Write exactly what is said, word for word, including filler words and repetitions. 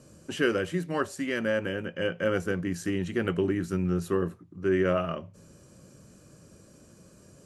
show that she's more C N N and M S N B C, and she kind of believes in the sort of the uh,